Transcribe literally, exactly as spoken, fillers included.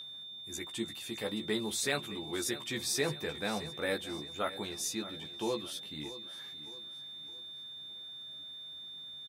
executivo que fica ali bem no centro do Executive Center, né? Um prédio já conhecido de todos, que